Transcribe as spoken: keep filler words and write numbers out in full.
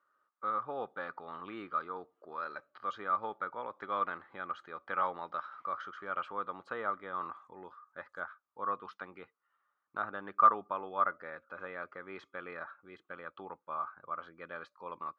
H P K:n liigajoukkueelle. Tosiaan H P K aloitti kauden hienosti, otti Raumalta kaksi yksi vierasvoiton, mutta sen jälkeen on ollut ehkä odotustenkin nähden niin karu paluu arkeen, että sen jälkeen viisi peliä, viisi peliä turpaa ja varsinkin edelliset kolme